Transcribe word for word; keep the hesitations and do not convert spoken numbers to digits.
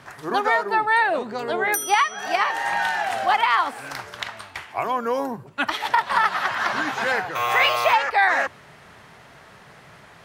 Laroo-garoo. Laroo. Yep, yep. What else? I don't know. Tree shaker. Tree shaker.